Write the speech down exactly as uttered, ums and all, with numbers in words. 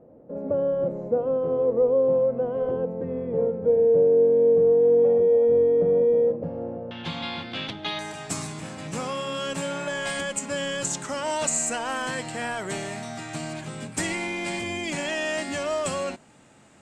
My sorrow not be in vain. Lord, let this cross I carry